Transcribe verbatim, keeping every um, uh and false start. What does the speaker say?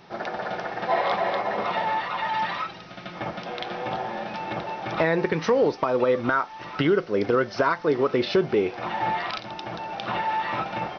And the controls, by the way, map beautifully. They're exactly what they should be.